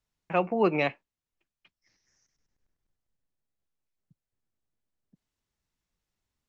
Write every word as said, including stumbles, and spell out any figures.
เขาพูดไง